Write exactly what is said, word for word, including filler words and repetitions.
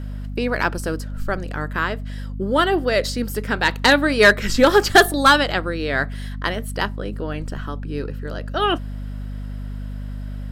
favorite episodes from the archive, one of which seems to come back every year because you all just love it every year. And it's definitely going to help you if you're like, oh,